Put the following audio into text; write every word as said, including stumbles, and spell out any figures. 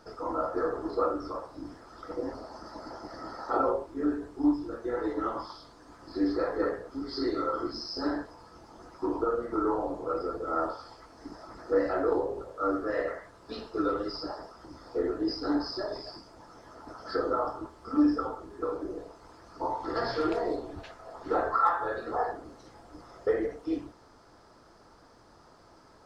quand la terre reçoit des sorties. Alors Dieu pousse la bienveillance jusqu'à faire pousser un Christ saint pour donner de l'ombre à sa grâce. Mais alors, un verre pique le ricin, et le ricin sèche. Cela de plus en plus d'ordinaire. En plein soleil, il attrape la migraine, et il quitte.